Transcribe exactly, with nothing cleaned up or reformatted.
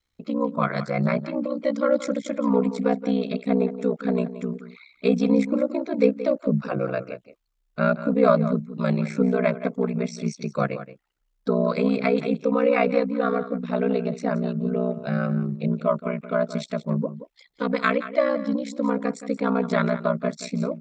লাইটিংও করা যায়। লাইটিং বলতে ধরো ছোট, ছোট মরিচবাতি এখানে একটু ওখানে একটু, এই জিনিসগুলো কিন্তু দেখতেও খুব ভালো লাগে। আহ খুবই অদ্ভুত, মানে সুন্দর একটা পরিবেশ সৃষ্টি করে। তো এই এই তোমার এই আইডিয়া গুলো আমার খুব ভালো লেগেছে, আমি এগুলো ইনকর্পোরেট করার চেষ্টা করব। তবে আরেকটা জিনিস তোমার কাছ থেকে আমার জানার দরকার ছিল,